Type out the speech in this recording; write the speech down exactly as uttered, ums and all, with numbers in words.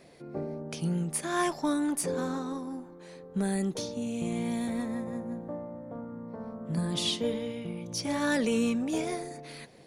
停在荒草满天，那是家里面